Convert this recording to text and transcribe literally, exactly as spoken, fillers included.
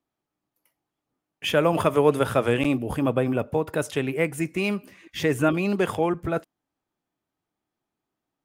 שלום חברות וחברים, ברוכים הבאים לפודקאסט שלי אקזיטים, שזמין בכל פלטפורמה.